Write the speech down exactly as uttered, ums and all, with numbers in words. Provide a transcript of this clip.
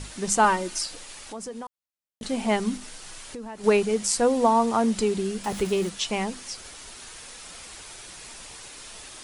Besides, was it not to him, who had waited so long on duty at the gate of chance?